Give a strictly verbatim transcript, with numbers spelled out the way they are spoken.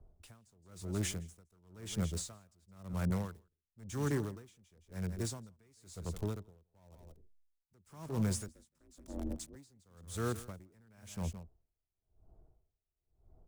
Council resolutions that the relation of the sides is not a minority, majority relationship, and it is on the basis of a political equality. The problem is that this principle and its reasons are observed by the international